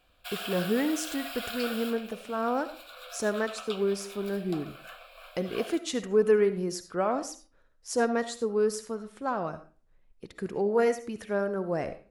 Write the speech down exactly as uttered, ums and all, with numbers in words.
If Lahoon stood between him and the flower, so much the worse for Lahoon. And if it should wither in his grasp, so much the worse for the flower. It could always be thrown away.